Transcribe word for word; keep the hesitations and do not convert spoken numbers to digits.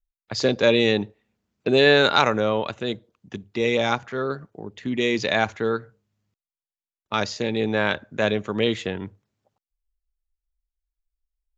I sent that in, and then I don't know, I think the day after or two days after I sent in that that information,